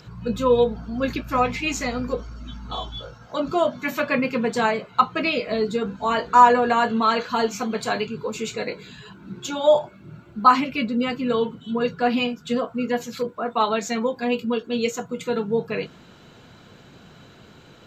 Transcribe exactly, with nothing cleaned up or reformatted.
जो मुल्की प्रायोरिटीज़ हैं उनको उनको प्रेफर करने के बजाय अपने जो आल औलाद माल खाल सब बचाने की कोशिश करें। जो बाहर के दुनिया के लोग मुल्क कहें, जो अपनी तरफ से सुपर पावर्स हैं, वो कहें कि मुल्क में ये सब कुछ करो, वो करें।